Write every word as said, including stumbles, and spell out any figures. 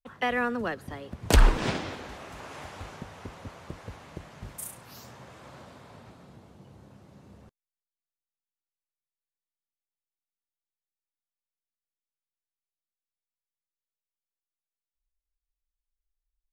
Better on the website.